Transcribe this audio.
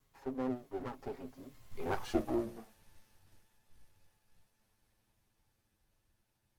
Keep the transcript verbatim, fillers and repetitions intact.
femelle de l'Antéridie et l'archegone.